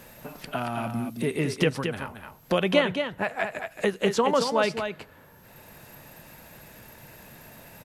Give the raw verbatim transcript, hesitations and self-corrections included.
um, is different, different now. now. But again, but again I, I, it's, it's almost, almost like, like